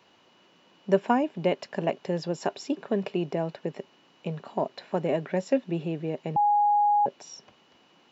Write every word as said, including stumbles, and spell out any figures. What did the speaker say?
the five debt collectors were subsequently dealt with in court for their aggressive behaviour and efforts